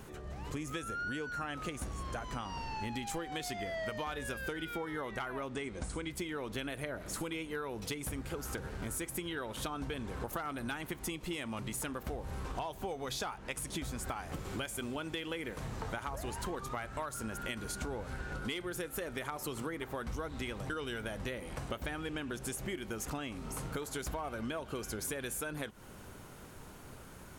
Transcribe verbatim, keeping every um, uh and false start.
Please visit real crime cases dot com. In Detroit, Michigan, the bodies of thirty-four-year-old Dyrell Davis, twenty-two-year-old Jeanette Harris, twenty-eight-year-old Jason Koster, and sixteen-year-old Sean Bender were found at nine fifteen p.m. on December fourth. All four were shot execution style. Less than one day later, the house was torched by an arsonist and destroyed. Neighbors had said the house was raided for drug dealing earlier that day, but family members disputed those claims. Koster's father, Mel Koster, said his son had